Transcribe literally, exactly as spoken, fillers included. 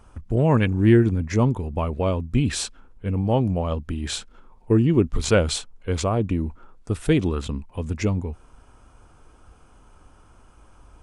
born and reared in the jungle by wild beasts and among wild beasts, or you would possess, as I do, the fatalism of the jungle.